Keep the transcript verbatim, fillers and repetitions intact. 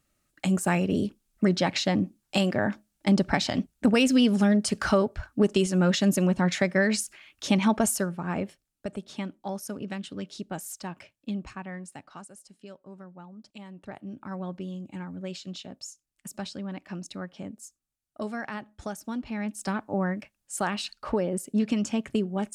anxiety, rejection, anger, and depression. The ways we've learned to cope with these emotions and with our triggers can help us survive, but they can also eventually keep us stuck in patterns that cause us to feel overwhelmed and threaten our well-being and our relationships, especially when it comes to our kids. Over at plus one parents dot org slash quiz, you can take the What's